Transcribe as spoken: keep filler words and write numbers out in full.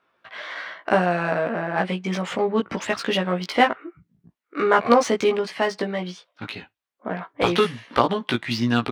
heu, avec des enfants ou autre pour faire ce que j'avais envie de faire. Maintenant, c'était une autre phase de ma vie. OK. Voilà et Pardon f pardon de te cuisiner un peu